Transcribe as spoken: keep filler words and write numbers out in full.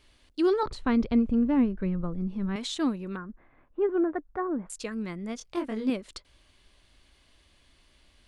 You will not find anything very agreeable in him, I assure you, ma'am. He is one of the dullest young men that ever lived.